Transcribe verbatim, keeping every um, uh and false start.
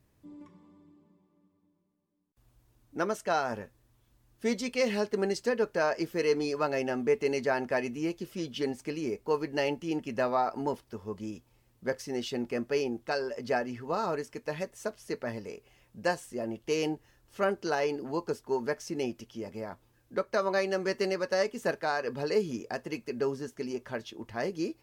नमस्कार। फिजी के health minister doctor इफेरेमी वंगाइनम्बेटे ने जानकारी दी है कि फिजियंस के लिए कोविड नाइन्टीन की दवा मुफ्त होगी। वैक्सीनेशन कैंपेन कल जारी हुआ और इसके तहत सबसे पहले दस यानी टेन फ्रंटलाइन वर्कर्स को वैक्सीनेट किया गया। डॉक्टर वंगाइनम्बेटे ने बताया कि सरकार भले ही अतिरिक्त डोजेस के लिए खर्च उठाएगी,